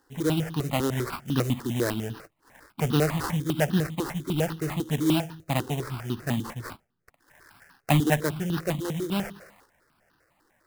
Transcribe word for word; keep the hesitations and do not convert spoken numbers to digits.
Digamos que valores domiciliarios. Con las implicaciones positivas que eso quería para todos sus habitantes. A implantación de estas medidas